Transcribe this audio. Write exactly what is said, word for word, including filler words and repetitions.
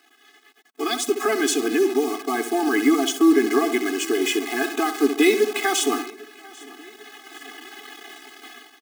Well, that's the premise of a new book by former U S Food and Drug Administration head Doctor David Kessler.